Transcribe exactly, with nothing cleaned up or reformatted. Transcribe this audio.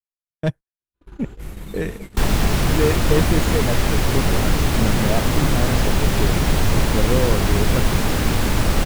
eh, de esa escena que te juro que me, me da una gracia porque recuerdo de esa